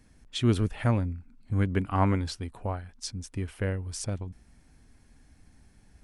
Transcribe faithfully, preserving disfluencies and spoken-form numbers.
She was with Helen, who had been ominously quiet since the affair was settled.